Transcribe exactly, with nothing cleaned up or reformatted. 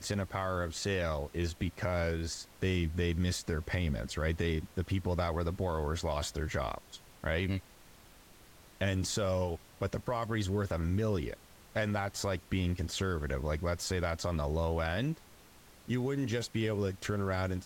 in a power of sale is because they they missed their payments, right? They the people that were the borrowers lost their jobs, right? Mm-hmm. And so, but the property's worth a million, and that's like being conservative. Like, let's say that's on the low end. You wouldn't just be able to turn around and